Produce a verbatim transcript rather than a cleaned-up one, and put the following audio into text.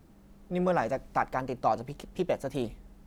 นี่เมื่อไหร่จะตัดการติดต่อจากพี่พี่เป็ดสักที